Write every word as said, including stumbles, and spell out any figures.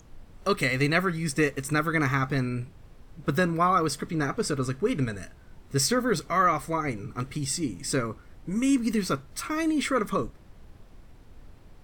okay, they never used it, it's never going to happen. But then while I was scripting that episode, I was like, wait a minute, the servers are offline on P C, so maybe there's a tiny shred of hope.